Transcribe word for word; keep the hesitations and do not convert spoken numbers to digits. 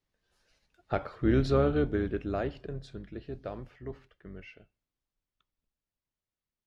Acrylsäure bildet leicht entzündliche Dampf-Luft-Gemische.